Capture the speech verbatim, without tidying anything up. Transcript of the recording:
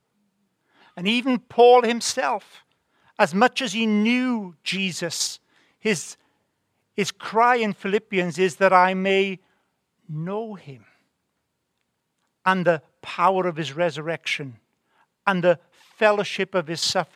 And even Paul himself, as much as he knew Jesus, his, his cry in Philippians is that I may know him and the power of his resurrection and the fellowship of his suffering.